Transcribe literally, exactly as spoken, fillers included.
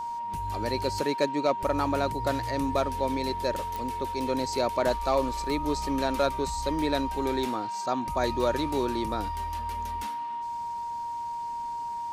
Amerika Serikat juga pernah melakukan embargo militer untuk Indonesia pada tahun seribu sembilan ratus sembilan puluh lima sampai dua ribu lima.